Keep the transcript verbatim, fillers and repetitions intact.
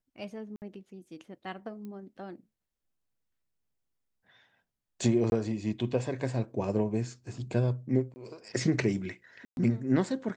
Eso es muy difícil, se tarda un montón. Sí, o sea, si, si tú te acercas al cuadro, ves así cada... me- Es increíble. Me- Ujú. no sé por